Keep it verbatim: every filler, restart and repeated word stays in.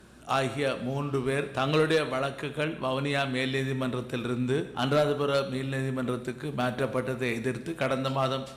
ஆகிய மூன்று பேர் தங்களுடைய வழக்குகள் வவுனியா மேல் நீதிமன்றத்திலிருந்து அனுராதபுர மேல் நீதிமன்றத்துக்கு மாற்றப்பட்டதை எதிர்த்து கடந்த மாதம்